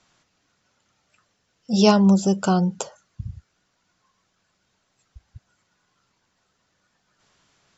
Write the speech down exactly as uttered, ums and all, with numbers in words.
я музыкант